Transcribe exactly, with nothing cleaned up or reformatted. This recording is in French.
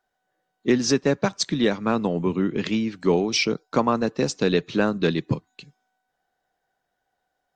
Ils étaient particulièrement nombreux rive gauche comme en attestent les plans de l'époque.